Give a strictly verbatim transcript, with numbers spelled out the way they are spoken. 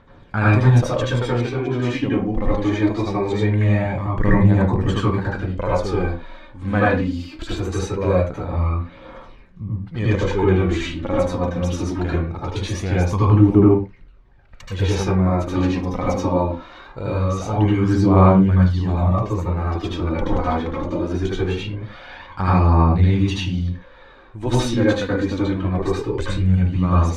Ale to je něco, o čem přemýšlím už delší dobu, protože to samozřejmě pro mě jako pro člověka, který pracuje v médiích přes deset let, je trošku jednodušší pracovat jenom se zvukem. A to čistě z toho důvodu, že jsem celý život pracoval s audiovizuálníma dílama, to znamená točil reportáže pro televizi především. A největší vosíračka, když to řeknu naprosto upřímně, bývá